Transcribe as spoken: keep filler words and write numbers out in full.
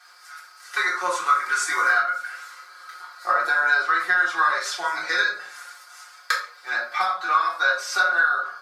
Take a closer look and just see what happened. All right, there it is. Right here is where I swung and hit it, and it popped it off that center